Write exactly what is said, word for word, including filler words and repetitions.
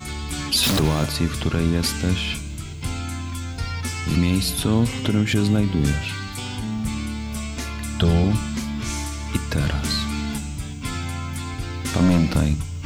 w sytuacji, w której jesteś, w miejscu, w którym się znajdujesz, tu i teraz. Pamiętaj,